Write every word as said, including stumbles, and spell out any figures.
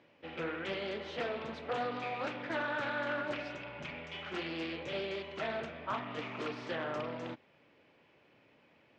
Apparitions from across create an optical sound.